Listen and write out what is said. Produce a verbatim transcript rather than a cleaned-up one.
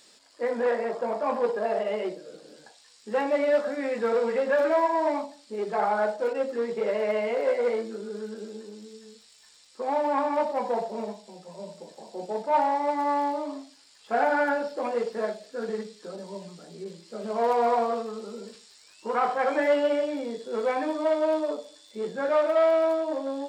Et me restant en bouteille, les meilleurs crus de rouge et de blanc, les dates les plus vieilles. Pom, pom, pom, pom, pom, pom, pom, pom, pom, chasse dans les cercles du tonneau, sonore, pour affermer ce vin nouveau, fils de l'oro.